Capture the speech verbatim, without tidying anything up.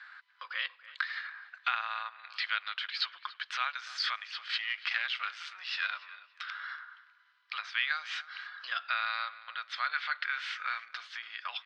Okay. Ähm, die werden natürlich super gut bezahlt. Es ist zwar nicht so viel Cash, weil es ist nicht ähm, Las Vegas. Ja. Ähm, und der zweite Fakt ist, ähm, dass sie auch